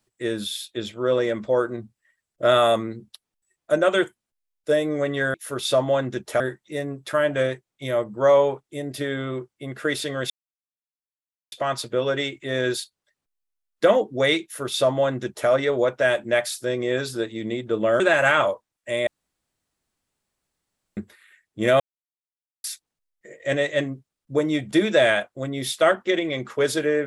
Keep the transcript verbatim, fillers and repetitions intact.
is is really important. Um, another thing when you're for someone to tell in trying to, you know, grow into increasing responsibility is don't wait for someone to tell you what that next thing is that you need to learn. Figure that out. And, you know, and, and when you do that, when you start getting inquisitive